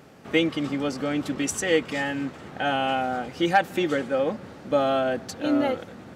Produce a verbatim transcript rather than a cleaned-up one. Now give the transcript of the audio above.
thinking he was going to be sick, and uh, he had fever though, but uh,